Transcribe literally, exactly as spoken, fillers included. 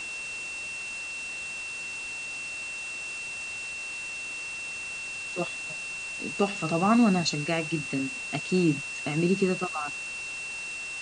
تحفة، تحفة طبعًا وأنا هاشجّعِك جدًا، أكيد، اعملي كده طبعًا.